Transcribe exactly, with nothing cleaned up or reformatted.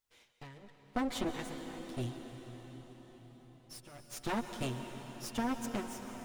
and function as a key. Start-stop key starts and stops.